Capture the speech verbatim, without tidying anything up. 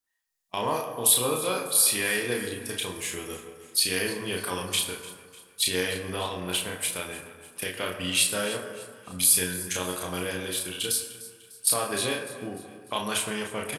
Ama o sırada da C I A ile birlikte çalışıyordu. C I A bunu yakalamıştı. C I A buna anlaşma yapmıştı, hani, "Tekrar bir iş daha yap, biz senin uçağına kamera yerleştireceğiz. Sadece bu anlaşmayı yaparken